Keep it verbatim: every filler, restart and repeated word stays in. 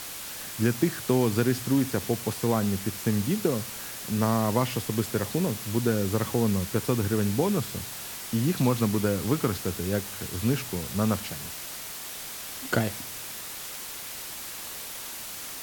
Для тих, хто зареєструється по посиланню під цим відео, на ваш особистий рахунок буде зараховано п'ятсот гривень бонусу, і їх можна буде використати як знижку на навчання. Кайф.